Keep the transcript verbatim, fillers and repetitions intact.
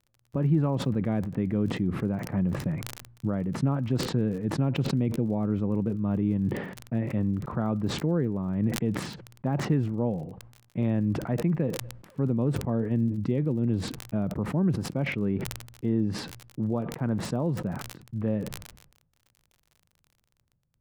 but he's also the guy that they go to for that kind of thing, right? It's not just to it's not just to make the waters a little bit muddy and and crowd the storyline. It's that's his role, and I think that for the most part, and Diego Luna's uh, performance especially is what kind of sells that that.